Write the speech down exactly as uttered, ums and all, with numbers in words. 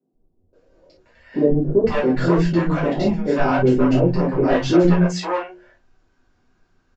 Der Begriff der kollektiven Verantwortung der Gemeinschaft der Nationen